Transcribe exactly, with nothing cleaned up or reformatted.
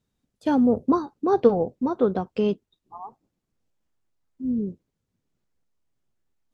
じゃあもう、ま、窓、窓だけか。うん。